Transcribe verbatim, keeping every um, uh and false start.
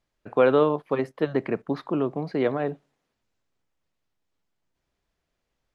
Recuerdo fue este el de Crepúsculo, ¿cómo se llama él?